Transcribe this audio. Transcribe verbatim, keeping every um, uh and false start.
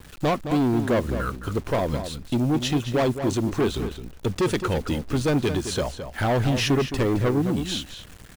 Not being governor of the province in which his wife was imprisoned, a difficulty presented itself how he should obtain her release.